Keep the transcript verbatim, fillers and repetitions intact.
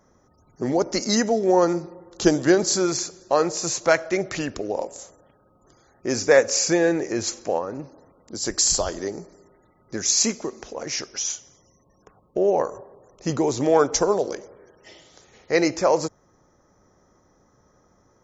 And what the evil one convinces unsuspecting people of is that sin is fun, it's exciting, there's secret pleasures. Or he goes more internally and he tells us